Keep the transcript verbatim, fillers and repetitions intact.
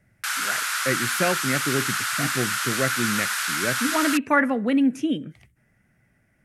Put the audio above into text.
right. at yourself, and you have to look at the people directly next to you. That's, you want to be part of a winning team.